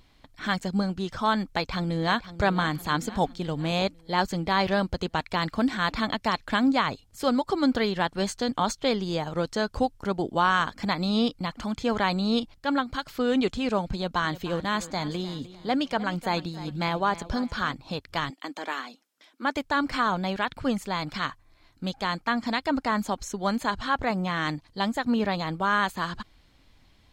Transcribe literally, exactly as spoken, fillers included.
ห่างจากเมืองบีคอนไปทางเหนือประมาณสามสิบหกกิโลเมตรแล้วจึงได้เริ่มปฏิบัติการค้นหาทางอากาศครั้งใหญ่ส่วนมุขมนตรีรัฐเวสเทิร์นออสเตรเลียโรเจอร์คุกระบุว่าขณะนี้นักท่องเที่ยวรายนี้กำลังพักฟื้นอยู่ที่โรงพยาบาลฟิโอนาสแตนลีย์และมีกำลังใจดีแม้ว่าจะเพิ่งผ่านเหตุการณ์อันตรายมาติดตามข่าวในรัฐควีนสแลนด์ค่ะมีการตั้งคณะกรรมการสอบสวนสหภาพแรงงานหลังจากมีรายงานว่าสหภาพ